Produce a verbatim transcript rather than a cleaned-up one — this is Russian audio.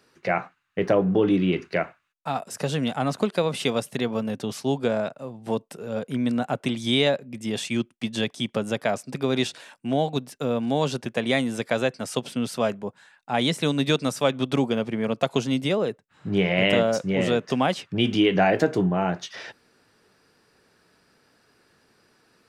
Это более редко. А скажи мне, а насколько вообще востребована эта услуга, вот э, именно ателье, где шьют пиджаки под заказ? Ну, ты говоришь, могут, э, может итальянец заказать на собственную свадьбу. А если он идет на свадьбу друга, например, он так уже не делает? Нет, это нет. уже too much? Не де... Да, это too much.